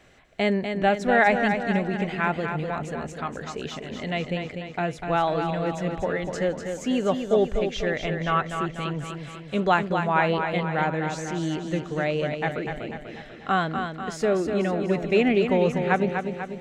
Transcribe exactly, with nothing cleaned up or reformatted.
And, and that's and where that's I think, where you know, we can have like nuance in this conversation. conversation. And I think, and I think as well, well, you know, it's important to, to see the whole picture and not see things in black and white and rather see the gray and everything. Um, so, you know, with vanity goals and having